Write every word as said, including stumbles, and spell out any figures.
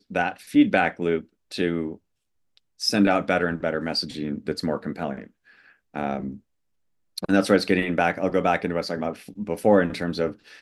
that feedback loop to send out better and better messaging that's more compelling. Um, and that's where it's getting back. I'll go back into what I was talking about before in terms of